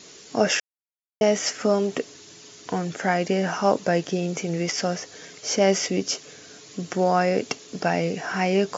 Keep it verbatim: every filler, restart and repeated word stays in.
Australian shares firmed on Friday, helped by gains in resource shares which buoyed by higher